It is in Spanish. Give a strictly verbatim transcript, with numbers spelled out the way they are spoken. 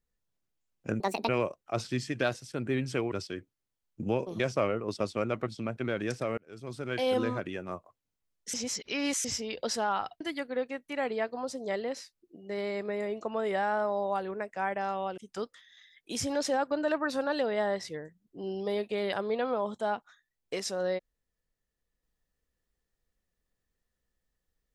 En- Entonces, Pero así sí te hace sentir insegura, sí. Vos ya saber, o sea, sos la persona que le haría saber, eso se le, le em, dejaría nada. sí, sí, sí, sí, sí, o sea, yo creo que tiraría como señales de medio de incomodidad o alguna cara o actitud. Y si no se da cuenta la persona, le voy a decir. Mm, Medio que a mí no me gusta eso de